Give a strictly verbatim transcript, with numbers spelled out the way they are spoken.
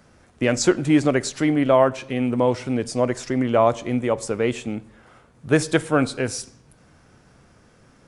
The uncertainty is not extremely large in the motion, it's not extremely large in the observation. This difference is